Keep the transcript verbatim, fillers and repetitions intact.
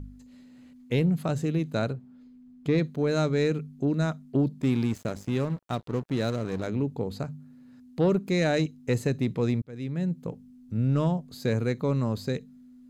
en facilitar que pueda haber una utilización apropiada de la glucosa, porque hay ese tipo de impedimento. No se reconoce